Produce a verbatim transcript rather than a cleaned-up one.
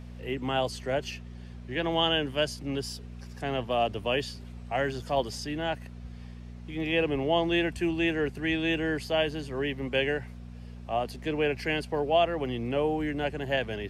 eight mile stretch. You're going to want to invest in this kind of uh, device. Ours is called a C N O C. You can get them in one liter, two liter, or three liter sizes, or even bigger. Uh, it's a good way to transport water when you know you're not going to have any.